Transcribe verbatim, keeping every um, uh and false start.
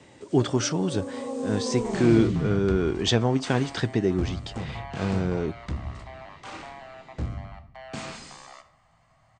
Autre chose, euh, c'est que euh, j'avais envie de faire un livre très pédagogique. Euh,